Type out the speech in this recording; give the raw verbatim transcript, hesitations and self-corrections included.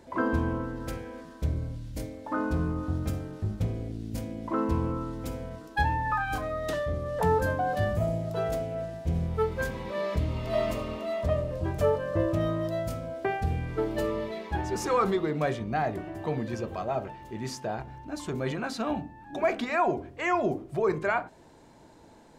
Se o seu amigo é imaginário, como diz a palavra, ele está na sua imaginação. Como é que eu, eu vou entrar